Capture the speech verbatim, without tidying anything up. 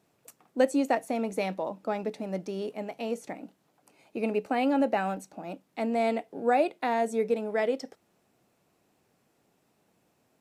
Let's use that same example, going between the D and the A string. You're going to be playing on the balance point, and then right as you're getting ready to